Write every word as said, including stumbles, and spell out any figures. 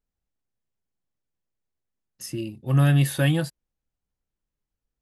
Sí, uno de mis sueños,